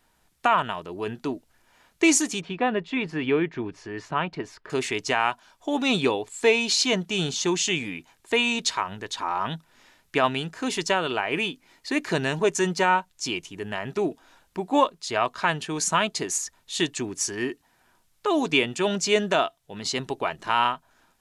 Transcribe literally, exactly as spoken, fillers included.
大脑的温度。第四题题干的句子由于主词 scientist 科学家后面有非限定修饰语非常的长，表明科学家的来历，所以可能会增加解题的难度。不过只要看出 scientist 是主词，逗点中间的我们先不管它，